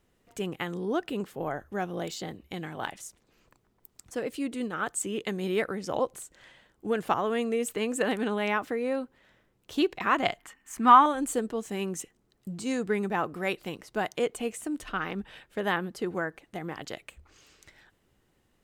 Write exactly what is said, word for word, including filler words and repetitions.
and looking for revelation in our lives. So if you do not see immediate results when following these things that I'm going to lay out for you, keep at it. Small and simple things do bring about great things, but it takes some time for them to work their magic.